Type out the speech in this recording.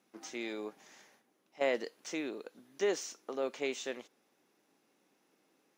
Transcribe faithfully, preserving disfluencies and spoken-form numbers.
to head to this location.